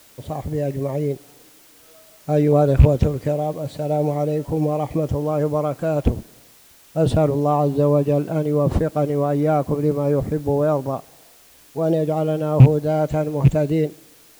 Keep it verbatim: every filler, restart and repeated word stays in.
وصحبه أجمعين. أيها الإخوة الكرام، السلام عليكم ورحمة الله وبركاته. أسأل الله عز وجل أن يوفقني وإياكم لما يحب ويرضى، وأن يجعلنا هداة مهتدين،